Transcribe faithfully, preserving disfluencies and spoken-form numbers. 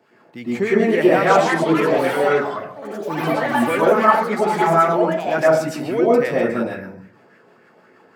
Die Könige herrschen durch ihre Völker, und die vollmachtigen Pharao lässt sich Wohltäter nennen.